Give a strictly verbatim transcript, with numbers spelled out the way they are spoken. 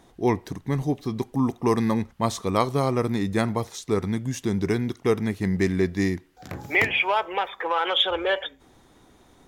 ol türkmen hopsuzlyk gulluklaryndan maskalag dağlaryny edýän basyşlaryny güýçlendirendiklerini hem belledi. Men şu wagt Moskwanyň şermet